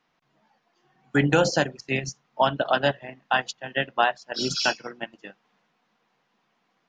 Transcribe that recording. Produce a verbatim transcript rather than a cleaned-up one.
Windows services, on the other hand, are started by Service Control Manager.